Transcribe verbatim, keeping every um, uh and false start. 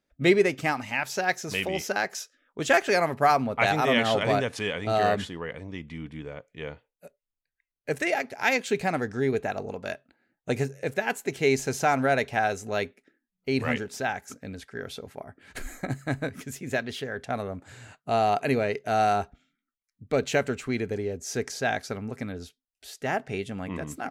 Maybe they count half sacks as Maybe. full sacks, which actually I don't have a problem with that. I, think I don't actually, know. I but, think that's it. I think um, you're actually right. I think they do do that. Yeah. If they, I actually kind of agree with that a little bit. Like, if that's the case, Hassan Reddick has like eight hundred right. sacks in his career so far because he's had to share a ton of them. Uh, anyway, uh, but Schefter tweeted that he had six sacks, and I'm looking at his stat page. I'm like, mm-hmm. that's not